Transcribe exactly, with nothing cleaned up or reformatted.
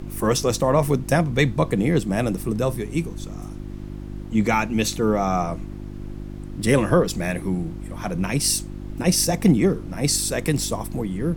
First, let's start off with Tampa Bay Buccaneers, man, and the Philadelphia Eagles. Uh, you got Mister Uh, Jalen Hurts, man, who you know had a nice, nice second year, nice second sophomore year.